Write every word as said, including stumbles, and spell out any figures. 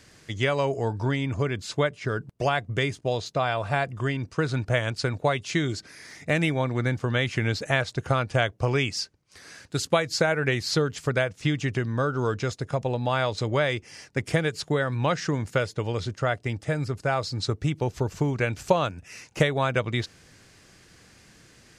A yellow or green hooded sweatshirt, black baseball-style hat, green prison pants, and white shoes. Anyone with information is asked to contact police. Despite Saturday's search for that fugitive murderer just a couple of miles away, the Kennett Square Mushroom Festival is attracting tens of thousands of people for food and fun. K Y W